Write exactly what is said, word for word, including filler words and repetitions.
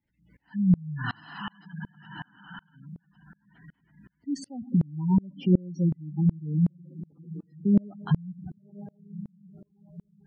Just like the molecules of the body fill up